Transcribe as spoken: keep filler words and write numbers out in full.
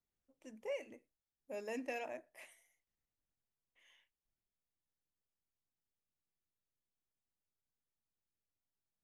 تنتقل. ولا انت إيه رأيك؟